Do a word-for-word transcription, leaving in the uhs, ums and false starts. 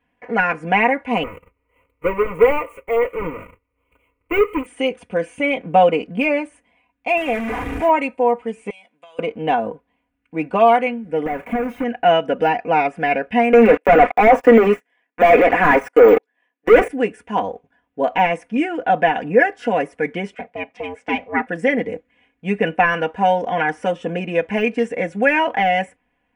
Lives Matter panel. The results are in. fifty-six percent voted yes and forty-four percent voted no regarding the location of the Black Lives Matter painting in front of Austin East Magnet High School. This week's poll will ask you about your choice for District fifteen State Representative. You can find the poll on our social media pages as well as